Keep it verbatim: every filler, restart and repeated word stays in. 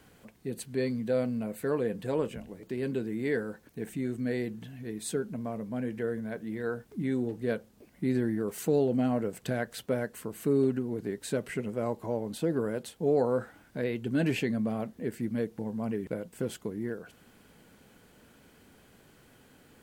It's being done uh, fairly intelligently. At the end of the year, if you've made a certain amount of money during that year, you will get either your full amount of tax back for food, with the exception of alcohol and cigarettes, or a diminishing amount if you make more money that fiscal year.